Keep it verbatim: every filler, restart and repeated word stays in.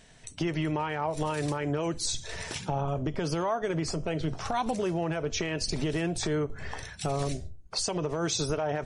give you my outline, my notes, uh, because there are going to be some things we probably won't have a chance to get into. Um, some of the verses that I have